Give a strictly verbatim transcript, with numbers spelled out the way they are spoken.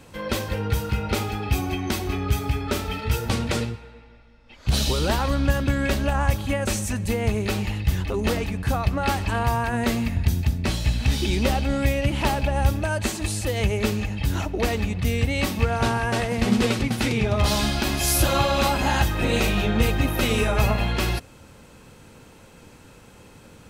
Well, I remember it like yesterday, the way you caught my eye. You never really had that much to say when you did it right. You make me feel so happy, you make me feel